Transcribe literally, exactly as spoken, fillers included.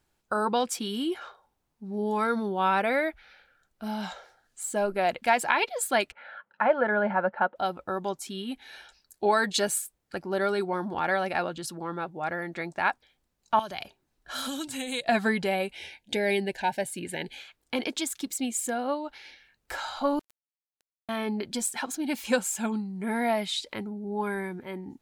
herbal tea, warm water. Oh, so good. Guys, I just like, I literally have a cup of herbal tea or just like literally warm water. Like I will just warm up water and drink that all day, all day, every day during the kapha season. And it just keeps me so cozy and just helps me to feel so nourished and warm and